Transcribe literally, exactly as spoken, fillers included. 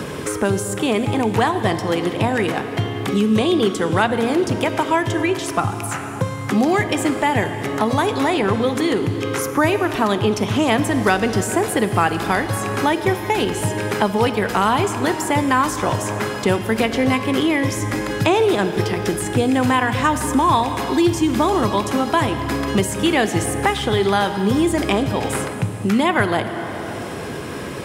Expose skin in a well-ventilated area. You may need to rub it in to get the hard-to-reach spots. More isn't better. A light layer will do. Spray repellent into hands and rub into sensitive body parts, like your face. Avoid your eyes, lips, and nostrils. Don't forget your neck and ears. Any unprotected skin, no matter how small, leaves you vulnerable to a bite. Mosquitoes especially love knees and ankles. Never let